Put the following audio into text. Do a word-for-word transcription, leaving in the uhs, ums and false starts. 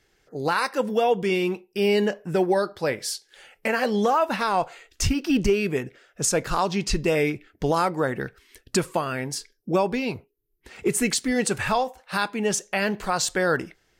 lack of well-being in the workplace. And I love how Tiki David, a Psychology Today blog writer, defines well-being. It's the experience of health, happiness, and prosperity.